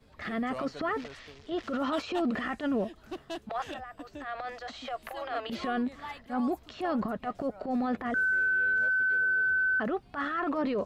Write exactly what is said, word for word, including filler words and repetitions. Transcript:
खानाको स्वाद एक रहस्य उद्घाटन हो। मसलाको सामञ्जस्यपूर्ण मिश्रण र मुख्य घटकको कोमलताहरू पार गर्यो।